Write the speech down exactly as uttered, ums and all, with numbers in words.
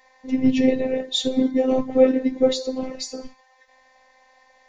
Di genere somigliano a quelli di questo maestro.